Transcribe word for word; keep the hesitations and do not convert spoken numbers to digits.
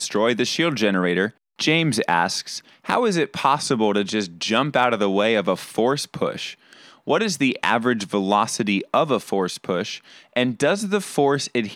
destroy the shield generator, James asks, how is it possible to just jump out of the way of a force push? What is the average velocity of a force push? And does the force adhere